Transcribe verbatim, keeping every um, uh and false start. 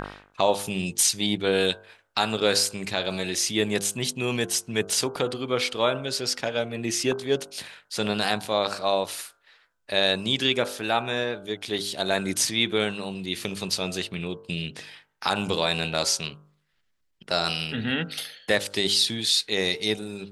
Haufen Zwiebel anrösten, karamellisieren. Jetzt nicht nur mit, mit Zucker drüber streuen, bis es karamellisiert wird, sondern einfach auf äh, niedriger Flamme wirklich allein die Zwiebeln um die fünfundzwanzig Minuten anbräunen lassen. Dann Mhm. deftig, süß, äh, edel